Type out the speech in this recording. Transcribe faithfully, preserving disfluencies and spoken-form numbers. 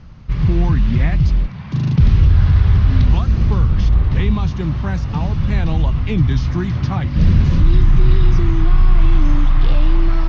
Poor yet? But first, they must impress our panel of industry titans.